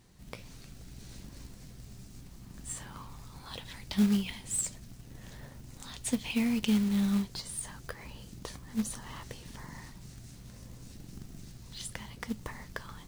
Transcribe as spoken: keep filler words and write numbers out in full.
Okay. So, a lot of her tummy has lots of hair again now, which is so great. I'm so happy for her. She's got a good perk going.